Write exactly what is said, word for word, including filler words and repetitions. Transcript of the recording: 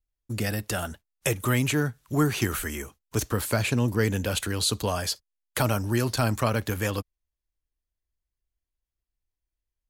get it done. At Grainger, we're here for you with professional-grade industrial supplies. Count on real-time product availability.